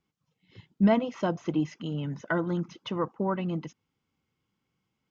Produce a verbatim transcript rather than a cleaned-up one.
Many subsidy schemes are linked to reporting and disclosure.